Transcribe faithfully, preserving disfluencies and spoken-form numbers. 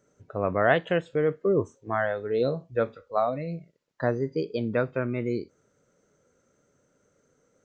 Collaborators were approved: Mario Grillo, Doctor Claude Casetti, and Doctor Medi.